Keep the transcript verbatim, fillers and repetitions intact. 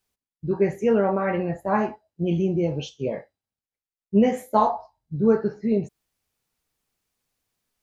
duke sjellë romarin e saj një lindje e vështirë. Ne sot duhet të thyejmë